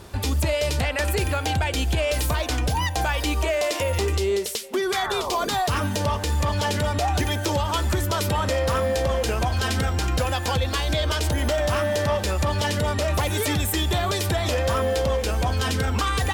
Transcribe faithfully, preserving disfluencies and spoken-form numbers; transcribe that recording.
To take Hennessy coming by the case, by the by the case. We ready for it. I'm fuck, fuck and rum. Give it to her on Christmas morning. I'm fuck, fuck and rum. Gonna call in my name and scream it. I'm fuck, fuck and rum. By the C D C there we stay. I'm fuck, fuck and rum.